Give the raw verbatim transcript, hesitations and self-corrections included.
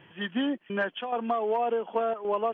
زیدی نچار ما واره خو ولات